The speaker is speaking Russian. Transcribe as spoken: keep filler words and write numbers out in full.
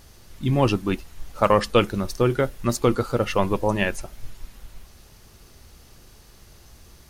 И, может быть, хорош только настолько, насколько хорошо он выполняется.